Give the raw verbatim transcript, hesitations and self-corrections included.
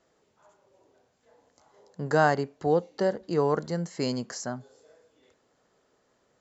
гарри поттер и орден феникса